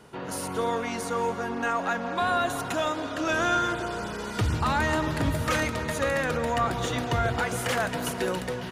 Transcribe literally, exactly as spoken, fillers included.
The story's over now, I must conclude. I am conflicted, watching where I step still.